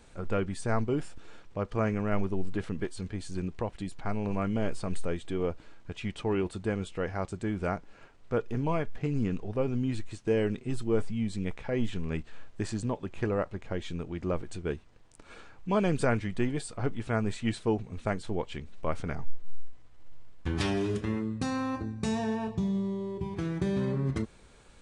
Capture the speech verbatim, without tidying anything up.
Adobe Sound Booth by playing around with all the different bits and pieces in the properties panel, and I may at some stage do a, a tutorial to demonstrate how to do that. But in my opinion, although the music is there and is worth using occasionally, this is not the killer application that we'd love it to be. My name's Andrew Devis. I hope you found this useful, and thanks for watching. Bye for now.